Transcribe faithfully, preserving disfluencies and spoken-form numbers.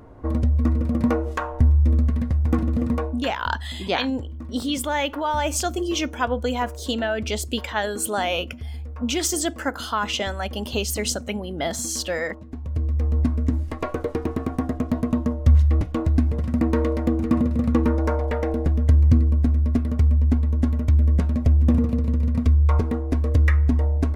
Yeah. Yeah. And he's like, well, I still think you should probably have chemo just because, like, just as a precaution, like, in case there's something we missed or...